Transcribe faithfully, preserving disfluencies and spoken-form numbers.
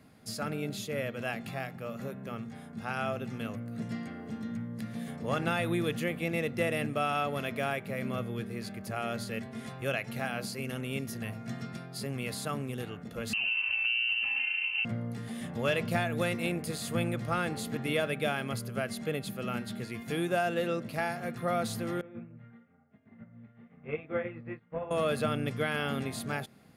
Sonny and Cher, but that cat got hooked on powdered milk. One night we were drinking in a dead-end bar when a guy came over with his guitar, said, "You're that cat I seen on the internet. Sing me a song, you little pussy." Well, the cat went in to swing a punch, but the other guy must have had spinach for lunch, cause he threw that little cat across the room. He grazed his paws on the ground, he smashed